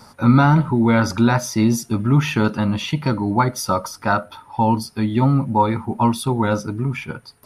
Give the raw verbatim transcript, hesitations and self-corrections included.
A man who wears glasses, a blue shirt and a Chicago White Sox cap holds a young boy who also wears a blue shirt.